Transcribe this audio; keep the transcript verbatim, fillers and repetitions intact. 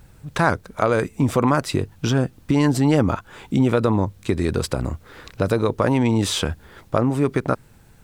Tak, ale informacje, że pieniędzy nie ma i nie wiadomo, kiedy je dostaną. Dlatego, panie ministrze, pan mówi o piętnastym